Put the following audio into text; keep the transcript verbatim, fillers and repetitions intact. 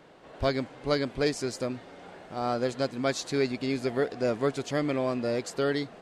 Plug and, plug and play system. Uh, there's nothing much to it. You can use the, vir- the virtual terminal on the X thirty.